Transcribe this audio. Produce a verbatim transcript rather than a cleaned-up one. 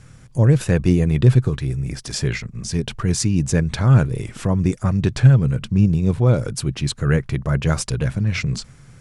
or if there be any difficulty in these decisions, it proceeds entirely from the undeterminate meaning of words, which is corrected by juster definitions.